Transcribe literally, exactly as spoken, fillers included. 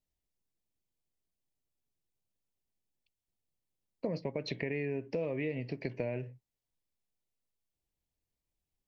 ¿Cómo es, papacho querido? ¿Todo bien? ¿Y tú qué tal?